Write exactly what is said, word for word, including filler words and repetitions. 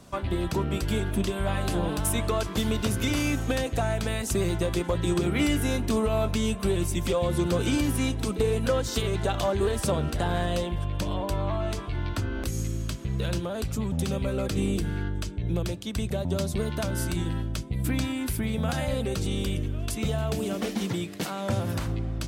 One day go begin to the rise up. See God give me this gift, make I message everybody with reason to run big grace. If yours also no easy today, no shake, you're always on time. Boy, tell my truth in a melody. I'ma make it bigger, just wait and see. Free, free my energy. See how we are make it big. Ah.